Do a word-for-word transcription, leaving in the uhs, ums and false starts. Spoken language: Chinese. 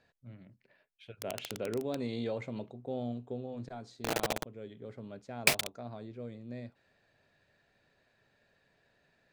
嗯，是的，是的。如果你有什么公共公共假期啊，或者有有什么假的话，刚好一周以内